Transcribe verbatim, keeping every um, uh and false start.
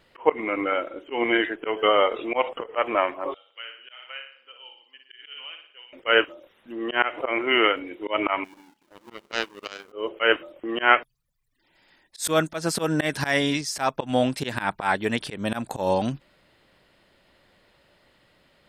คนนั่นแหละช่วงนี้เขาเจ้าก็งดตัดน้ำครับไปยากทางเฮือนส่วนนำเพื่อไปบ่ได้เออไปยากส่วนประชาชนในไทยชาวประมงที่หาปลาอยู่ในเขตแม่น้ำโขง